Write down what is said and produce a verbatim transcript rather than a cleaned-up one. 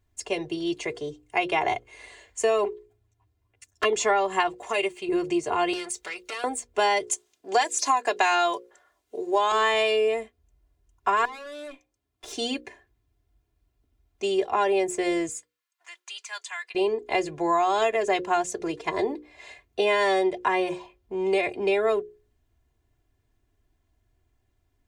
can be tricky. I get it. So I'm sure I'll have quite a few of these audience breakdowns, but let's talk about why I keep the audiences, the detailed targeting, as broad as I possibly can, and I nar- narrow